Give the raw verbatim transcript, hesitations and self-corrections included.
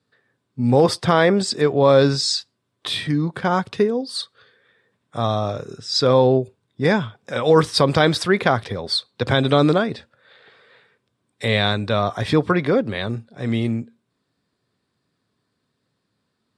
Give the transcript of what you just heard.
Most times it was two cocktails. Uh, so yeah, or sometimes three cocktails, depending on the night. And uh, I feel pretty good, man. I mean,